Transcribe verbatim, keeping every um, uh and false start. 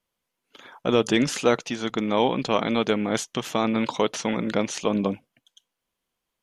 Allerdings lag diese genau unter einer der meistbefahrenen Kreuzungen in ganz London.